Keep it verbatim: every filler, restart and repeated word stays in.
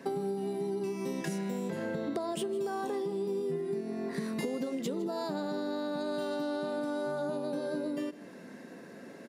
бажымдары кудум жула.